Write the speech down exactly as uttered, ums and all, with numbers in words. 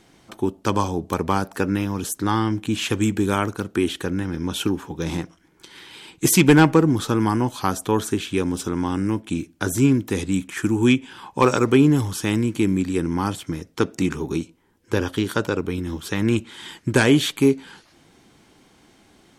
کو تباہ و برباد کرنے اور اسلام کی شبیہ بگاڑ کر پیش کرنے میں مصروف ہو گئے ہیں۔ اسی بنا پر مسلمانوں، خاص طور سے شیعہ مسلمانوں کی عظیم تحریک شروع ہوئی اور اربعین حسینی کے ملین مارچ میں تبدیل ہو گئی۔ در حقیقت اربعین حسینی داعش کے